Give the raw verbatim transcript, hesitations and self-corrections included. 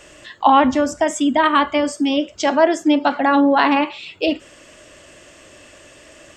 और जो उसका सीधा हाथ है उसमें एक चवर उसने पकड़ा हुआ है। एक